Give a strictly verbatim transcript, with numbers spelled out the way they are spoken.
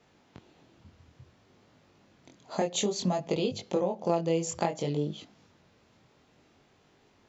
хочу смотреть про кладоискателей